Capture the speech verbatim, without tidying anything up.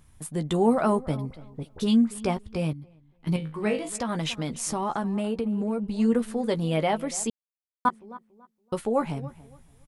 As the door opened, the king stepped in, and in great astonishment saw a maiden more beautiful than he had ever seen before him.